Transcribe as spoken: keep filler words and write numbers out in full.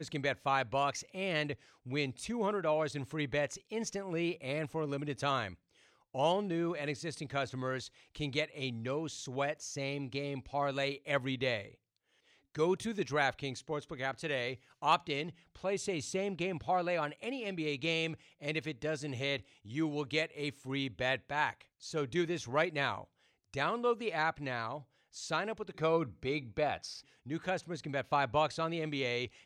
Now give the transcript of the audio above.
can bet five bucks and win two hundred dollars in free bets instantly and for a limited time. All new and existing customers can get a no-sweat same-game parlay every day. Go to the DraftKings Sportsbook app today, opt in, place a same-game parlay on any N B A game, and if it doesn't hit, you will get a free bet back. So do this right now. Download the app now. Sign up with the code BIGBETS. New customers can bet five bucks on the N B A,